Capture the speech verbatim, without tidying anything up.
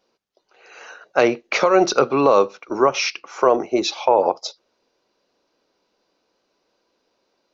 A current of love rushed from his heart.